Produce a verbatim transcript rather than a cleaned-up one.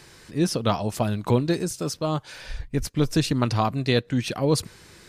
ist oder auffallen konnte, ist, dass wir jetzt plötzlich jemand haben, der durchaus